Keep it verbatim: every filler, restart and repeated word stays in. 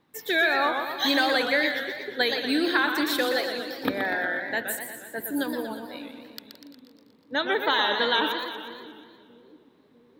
It's true. You know, like you're, like you have to show that you care. That's that's the number one thing. Number five, the last